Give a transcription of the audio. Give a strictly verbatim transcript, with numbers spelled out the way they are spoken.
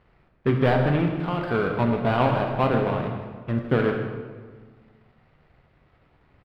The Japanese caught her on the bow at waterline, inserted.